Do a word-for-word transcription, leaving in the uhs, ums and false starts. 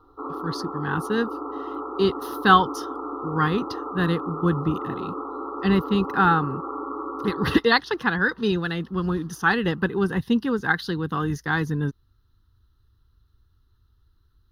for Supermassive, it felt right that it would be Eddie. And I think um, it, it actually kind of hurt me when I when we decided it, but it was I think it was actually with all these guys in his